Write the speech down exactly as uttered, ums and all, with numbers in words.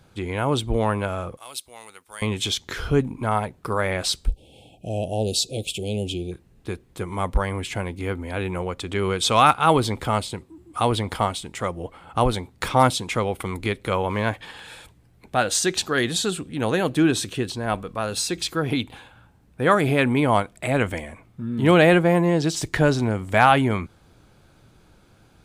Dude, I was born. Uh, I was born with a brain that just could not grasp uh, all this extra energy that, that that my brain was trying to give me. I didn't know what to do with it. So I, I was in constant. I was in constant trouble. I was in constant trouble from the get go. I mean, I by the sixth grade. This is you know they don't do this to kids now, but by the sixth grade, they already had me on Ativan. Mm. You know what Ativan is? It's the cousin of Valium.